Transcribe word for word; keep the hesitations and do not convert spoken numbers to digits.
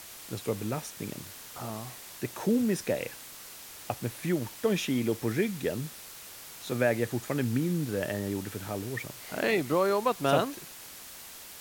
den stora belastningen. Ja. Det komiska är att med fjorton kilo på ryggen så väger jag fortfarande mindre än jag gjorde för ett halvår sedan. Hej, bra jobbat, man.